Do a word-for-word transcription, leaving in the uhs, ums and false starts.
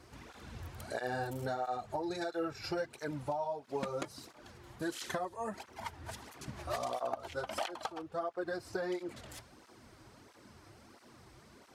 And uh, only other trick involved was this cover uh, that sits on top of this thing.